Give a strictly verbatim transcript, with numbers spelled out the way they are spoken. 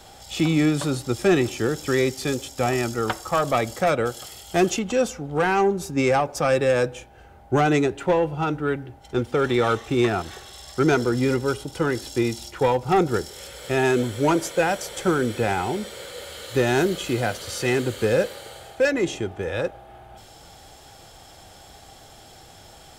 She uses the finisher, three eighths inch diameter carbide cutter, and she just rounds the outside edge running at twelve thirty R P M. Remember, universal turning speed's twelve hundred. And once that's turned down, then she has to sand a bit, finish a bit,